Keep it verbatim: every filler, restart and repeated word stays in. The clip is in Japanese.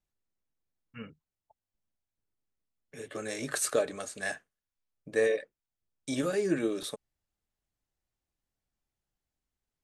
うん。えっとね、いくつかありますね。で、いわゆる、そ